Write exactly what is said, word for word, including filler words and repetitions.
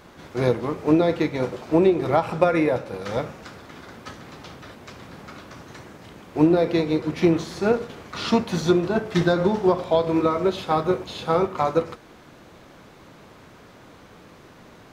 Vergun. Undan keyin uning rahbariyati. Undan keyin uchinchisi shu tizimda pedagog va xodimlarni sha'ni qadr